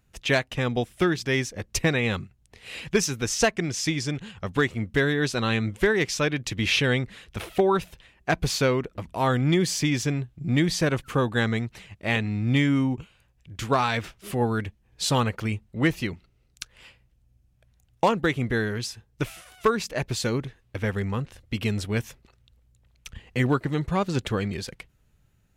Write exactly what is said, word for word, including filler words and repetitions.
with Jack Campbell, Thursdays at ten a.m. This is the second season of Breaking Barriers, and I am very excited to be sharing the fourth episode of our new season, new set of programming, and new drive forward sonically with you. On Breaking Barriers, the first episode of every month begins with a work of improvisatory music.